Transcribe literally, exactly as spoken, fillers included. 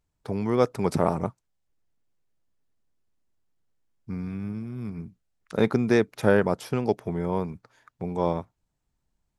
동물 같은 거 잘 알아? 음. 아니, 근데 잘 맞추는 거 보면 뭔가